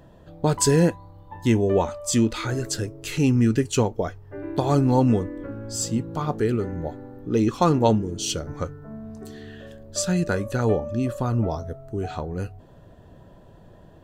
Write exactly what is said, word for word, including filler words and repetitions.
或者耶和華照他一切奇妙的作為，待我們，使巴比倫王離開我們上去。西底家王呢番話嘅背後呢，